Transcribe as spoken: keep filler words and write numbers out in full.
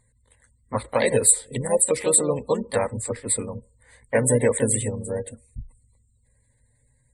Macht beides, Inhaltsverschlüsselung und Datenverschlüsselung, dann seid ihr auf der sicheren Seite.